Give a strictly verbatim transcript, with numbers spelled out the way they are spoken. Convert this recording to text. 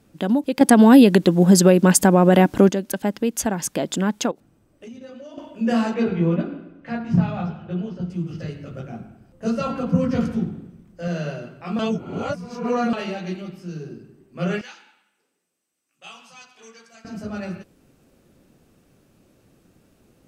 ደግሞ የከተማዋ የግድቡ ህዝባዊ ማስተባበሪያ ፕሮጀክት ጽፈት ቤት ስራ አስኪያጅ ናቸው። ይሄ ደግሞ እንደ ሀገር ቢሆንም ከአዲስ አበባ ደግሞ ሰፊው ድርሻ ይጠበቃል። ከዛው ከፕሮጀክቱ አማው ፕሮግራም ላይ ያገኙት መረጃ በአሁኑ ሰዓት ፕሮጀክታችን ሰማንያ